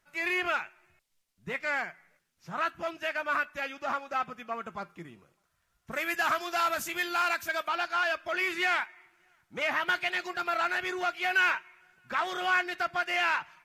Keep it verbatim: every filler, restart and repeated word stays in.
කිරීම දෙක සරත් පොන්සේක මහත්තයා යුද හමුදාපති බවට පත් කිරීම. ත්‍රිවිධ හමුදාව සිවිල් ආරක්ෂක බලකාය පොලිසිය මේ හැම කෙනෙකුටම රණවිරුව කියන ගෞරවාන්විත පදය